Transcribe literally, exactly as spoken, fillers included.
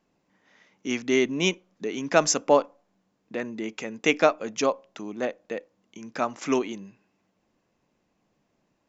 if they need the income support, then they can take up a job to let that income flow in